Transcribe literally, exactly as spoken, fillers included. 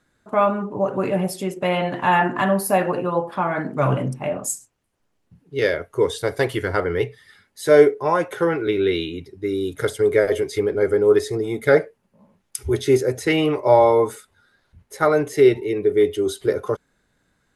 from, what, what your history has been, um, and also what your current role entails. Yeah, of course. So thank you for having me. So I currently lead the customer engagement team at Novo Nordisk in the U K, which is a team of talented individuals split across